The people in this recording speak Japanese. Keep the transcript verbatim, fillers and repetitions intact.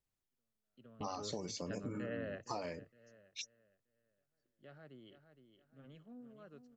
ああ、そうですよね。うん。はい。やはり、まあ、日本はどっち